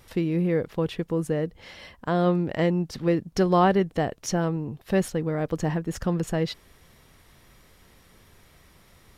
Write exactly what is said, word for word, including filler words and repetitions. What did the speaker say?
for you here at four Z Z Z. Um, and we're delighted that, um, firstly, we're able to have this conversation.